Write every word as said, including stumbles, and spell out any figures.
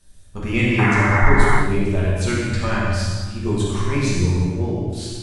But the Indians have the post believe that at certain times he goes crazy over wolves.